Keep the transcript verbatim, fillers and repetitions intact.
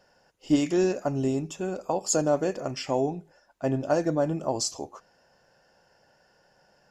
Hegel anlehnte, auch seiner Weltanschauung einen allgemeinen Ausdruck.